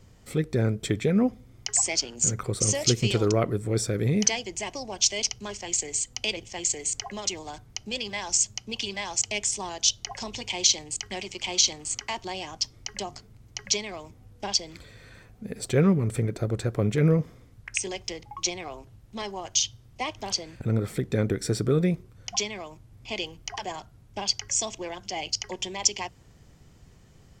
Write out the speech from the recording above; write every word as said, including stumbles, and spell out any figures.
Flick down to General. Settings. And of course I'm Search flicking field. to the right with VoiceOver here. David's Apple Watch thirty. My Faces. Edit Faces. Modular. Minnie Mouse. Mickey Mouse. X Large. Complications. Notifications. App Layout. Dock. General. Button. There's General. One finger double tap on General. Selected. General. My Watch. Back button. And I'm going to flick down to Accessibility. General. Heading. About. But. Software update. Automatic app.